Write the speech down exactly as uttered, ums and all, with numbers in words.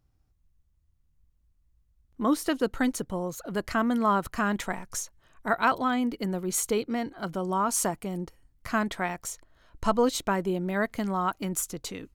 Most of the principles of the common law of contracts are outlined in the Restatement of the Law Second, Contracts, published by the American Law Institute.